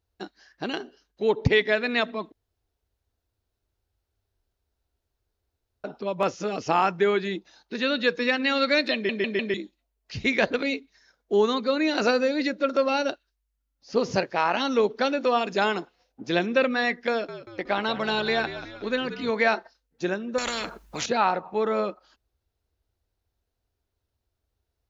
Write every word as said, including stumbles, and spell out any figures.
है ना, कोठे कह दें आप, तो बस साथ दो जी। तो जो जित जाने उदों कहते चंडी ढिंडी की गल बई, उदों क्यों नहीं आ सकते भी जितण तो बाद। सो सरकारां लोकां दे द्वार जाण। जलंधर मैं एक ठिकाना बना लिया, उहदे नाल की हो गया, जलंधर, हुशियारपुर,